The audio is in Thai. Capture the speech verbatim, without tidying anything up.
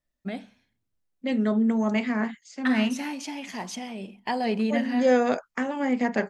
ไหมหนึ่งนมนัวไหมคะใช่อ่าไหมใช่ใช่ค่ะใช่อร่อยดีคนนะคะเยอะอร่อยค่ะแต่